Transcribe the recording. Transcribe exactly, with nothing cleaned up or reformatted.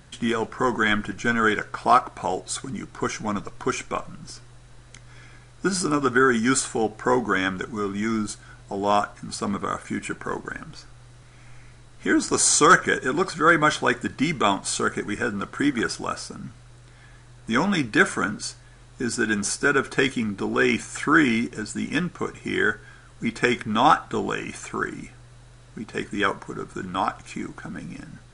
H D L program to generate a clock pulse when you push one of the push buttons. This is another very useful program that we'll use a lot in some of our future programs. Here's the circuit. It looks very much like the debounce circuit we had in the previous lesson. The only difference is that instead of taking delay three as the input here, we take not delay three. We take the output of the not cue coming in.